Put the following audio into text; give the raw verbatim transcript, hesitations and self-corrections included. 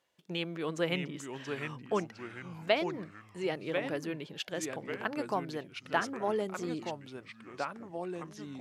nehmen wir unsere Handys. Wir unsere Handys. Und wenn Und Sie an Ihrem persönlichen Stresspunkt angekommen sind, dann wollen Sie, dann wollen Sie